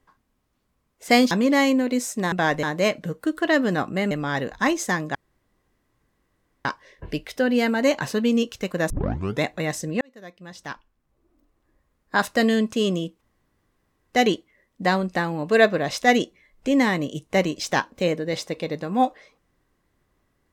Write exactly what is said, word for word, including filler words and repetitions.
先週、アミライのリスナーでブッククラブのメンバーでもある愛さんが、ビクトリアまで遊びに来てくださってお休みをいただきました。アフタヌーンティーに行ったり、ダウンタウンをブラブラしたり、ディナーに行ったりした程度でしたけれども、